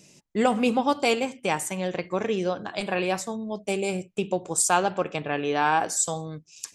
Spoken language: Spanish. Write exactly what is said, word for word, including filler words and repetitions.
Los mismos hoteles te hacen el recorrido. Na- En realidad son hoteles tipo posada porque en realidad son